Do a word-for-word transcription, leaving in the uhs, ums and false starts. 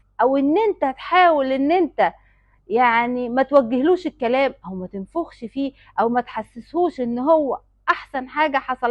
او ان انت تحاول ان انت يعني ما توجهلوش الكلام او ما تنفخش فيه او ما تحسسهوش ان هو احسن حاجه حصلت